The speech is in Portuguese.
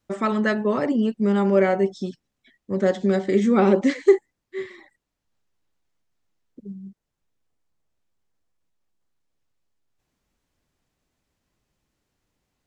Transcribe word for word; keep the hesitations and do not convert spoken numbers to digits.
Falando agorinha com meu namorado aqui. Vontade de comer uma feijoada.